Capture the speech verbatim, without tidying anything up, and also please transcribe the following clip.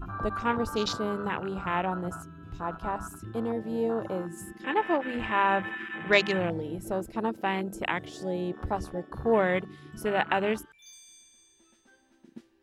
the conversation that we had on this podcast interview is kind of what we have regularly. So it's kind of fun to actually press record so that others